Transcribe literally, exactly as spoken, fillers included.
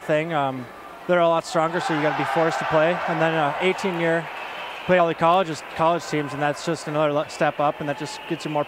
thing. Um, they're a lot stronger, so you got to be forced to play. And then uh, eighteen year, play all the colleges, college teams, and that's just another step up, and that just gets you more